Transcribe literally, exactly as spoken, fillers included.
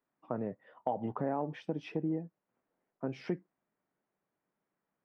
Hani ablukaya almışlar içeriye. Hani şu